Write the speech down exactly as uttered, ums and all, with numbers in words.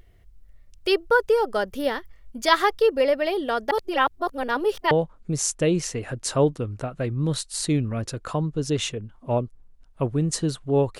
ତିବ୍ବତୀୟ ଗଧିଆ, ଯାହାକି ବେଳେବେଳେ Ladakh Miss Stacy had told them that they must soon write a composition on a winter's walk